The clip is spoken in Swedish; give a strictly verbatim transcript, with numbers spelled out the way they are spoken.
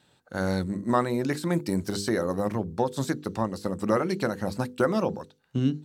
Eh, man är liksom inte intresserad av en robot som sitter på andra sidan, för då hade jag lika gärna kunnat snacka med en robot. Mm.